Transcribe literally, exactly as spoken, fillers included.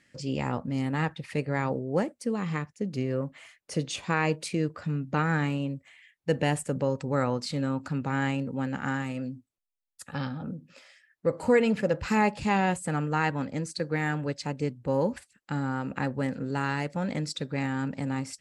out, man. I have to figure out what do I have to do to try to combine the best of both worlds, you know, combine when I'm um, recording for the podcast and I'm live on Instagram, which I did both. Um, I went live on Instagram and I